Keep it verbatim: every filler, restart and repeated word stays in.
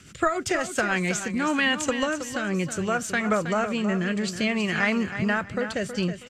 protest song. I said, no, man, it's a love song. It's a love song about loving and understanding. I'm not protesting.